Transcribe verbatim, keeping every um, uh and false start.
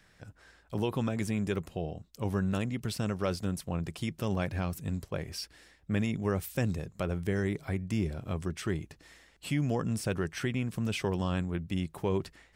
A local magazine did a poll. Over ninety percent of residents wanted to keep the lighthouse in place. Many were offended by the very idea of retreat. Hugh Morton said retreating from the shoreline would be, quote,